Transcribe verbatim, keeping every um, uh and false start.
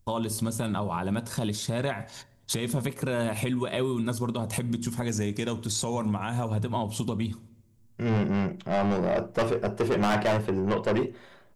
خالص مثلا او على مدخل الشارع. شايفها فكرة حلوة قوي، والناس برضو هتحب تشوف حاجة زي كده وتتصور معاها وهتبقى مبسوطة بيها. امم أنا اتفق اتفق معاك يعني في النقطه دي.